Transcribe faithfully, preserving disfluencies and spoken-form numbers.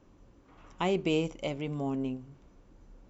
I bathe every morning